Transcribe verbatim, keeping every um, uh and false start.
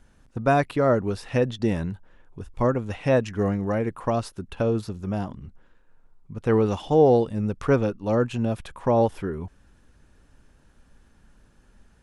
The backyard was hedged in, with part of the hedge growing right across the toes of the mountain, but there was a hole in the privet large enough to crawl through.